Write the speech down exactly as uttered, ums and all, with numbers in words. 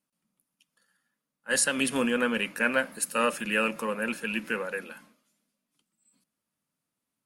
A esa misma Unión Americana estaba afiliado el coronel Felipe Varela.